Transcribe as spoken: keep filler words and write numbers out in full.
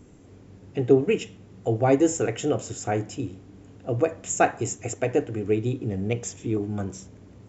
and to reach a wider selection of society a website is expected to be ready in the next few months